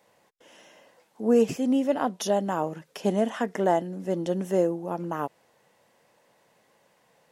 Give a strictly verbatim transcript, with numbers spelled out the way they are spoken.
Well i ni fynd adre nawr cyn i'r rhaglen fynd yn fyw am nawr.